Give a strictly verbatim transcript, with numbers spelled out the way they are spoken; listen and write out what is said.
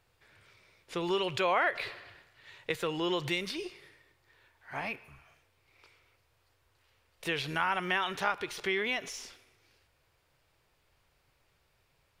It's a little dark. It's a little dingy, right? There's not a mountaintop experience.